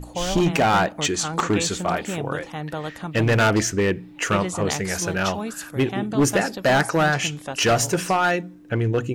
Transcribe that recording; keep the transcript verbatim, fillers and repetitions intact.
he got just crucified for it. And then obviously they had Trump hosting S N L. I mean, was that backlash justified? I mean, looking